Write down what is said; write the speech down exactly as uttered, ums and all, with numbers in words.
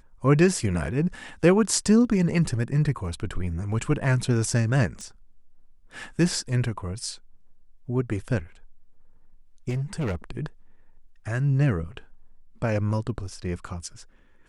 or disunited, there would still be an intimate intercourse between them which would answer the same ends. This intercourse would be fettered, interrupted, and narrowed by a multiplicity of causes,